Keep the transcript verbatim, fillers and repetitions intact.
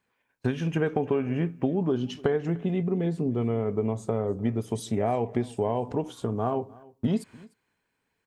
Se a gente não tiver controle de tudo, a gente perde o equilíbrio mesmo da, da nossa vida social, pessoal, profissional. Isso